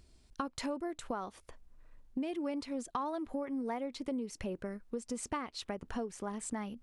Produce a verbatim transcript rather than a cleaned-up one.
October twelfth. Midwinter's all-important letter to the newspaper was dispatched by the post last night.